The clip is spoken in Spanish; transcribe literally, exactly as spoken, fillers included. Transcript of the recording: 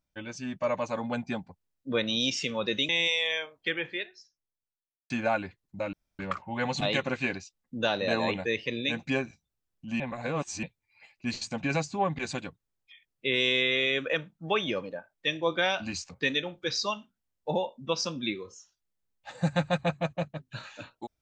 Sí, para pasar un buen tiempo. Buenísimo. ¿Te tiene qué prefieres? Sí, dale, dale. va. Juguemos un qué Ahí, prefieres. dale, De dale, ahí te una. dejé el link. Empieza. Sí. Listo. ¿Empiezas tú o empiezo yo? Eh, em- voy yo, mira. Tengo acá Listo. tener un pezón o dos ombligos.